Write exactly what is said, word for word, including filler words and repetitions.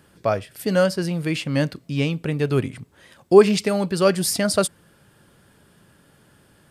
Paz, finanças, investimento e empreendedorismo. Hoje a gente tem um episódio sensacional.